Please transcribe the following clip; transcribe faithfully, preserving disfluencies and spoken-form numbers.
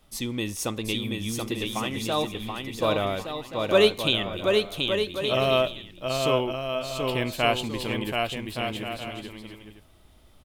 assume is something that you use to define yourself, but uh, but it can be. But it can. But it can. Uh, uh, so, uh, so can fashion be something you define?